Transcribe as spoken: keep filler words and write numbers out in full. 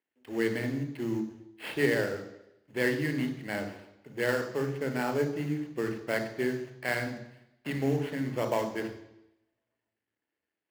women to share their uniqueness, their personalities, perspectives, and emotions about this